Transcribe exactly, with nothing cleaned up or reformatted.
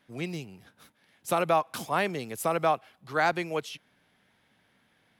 winning. It's not about climbing. It's not about grabbing what's